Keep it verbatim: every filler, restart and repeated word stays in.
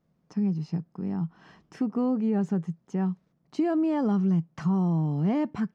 청해 주셨고요. 두 곡 이어서 듣죠. 주현미의 러브레터의 박